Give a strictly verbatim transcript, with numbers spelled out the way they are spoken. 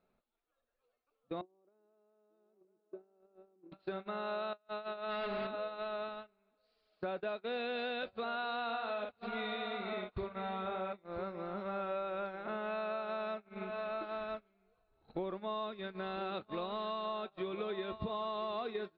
من صدقه فت میکنم خرمای نخلا جلوی پای